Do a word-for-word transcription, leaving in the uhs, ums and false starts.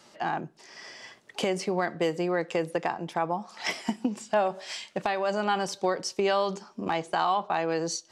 Um, kids who weren't busy were kids that got in trouble. And so if I wasn't on a sports field myself, I was